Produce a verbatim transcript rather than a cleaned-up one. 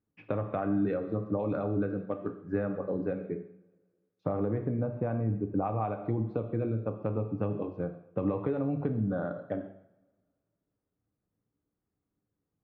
مش هتعرف تعلي اوزان في الاول قوي، لازم برضو الحزام والاوزان وكده. فاغلبيه الناس يعني بتلعبها على الكيبل بسبب كده، اللي انت بتقدر تزود اوزان. طب لو كده انا ممكن آه، يعني